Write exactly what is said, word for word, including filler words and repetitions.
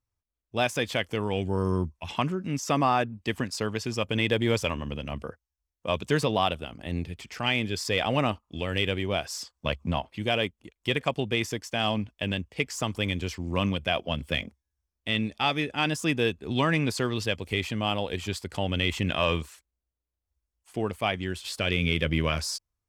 last I checked, there were over a hundred and some odd different services up in A W S. I don't remember the number, uh, but there's a lot of them. And to, to try and just say, I want to learn A W S, like, no, you got to get a couple basics down and then pick something and just run with that one thing. And obviously, honestly, the learning the serverless application model is just the culmination of four to five years of studying A W S